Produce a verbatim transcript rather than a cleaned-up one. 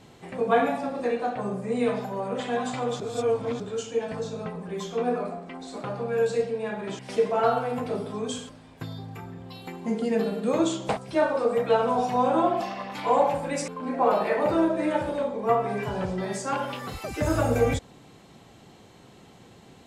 Το μπάνι αυτό αποτελείται από δύο χώρους. Ο ένας χώρος είναι το ντους που είναι αυτός εδώ που βρίσκομαι. Εδώ στο κάτω μέρος έχει μία βρύση. Και πάνω είναι το ντους. Εκεί είναι το ντους. Και από το διπλανό χώρο όπου βρίσκεται. Λοιπόν, εγώ τώρα πήρα αυτό το κουβά που είχα εδώ μέσα και θα τα γεμίσω.